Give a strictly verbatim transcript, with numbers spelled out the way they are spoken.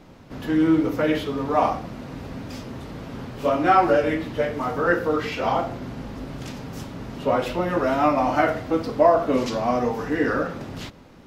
to the face of the rod. So I'm now ready to take my very first shot. So I swing around, and I'll have to put the barcode rod over here.